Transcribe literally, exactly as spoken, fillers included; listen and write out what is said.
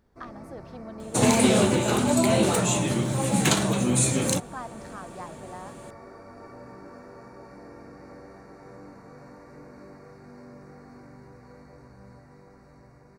อ่านหนังสือพิมพ์วันนี้กลายเป็นข่าวใหญ่ไปแล้ว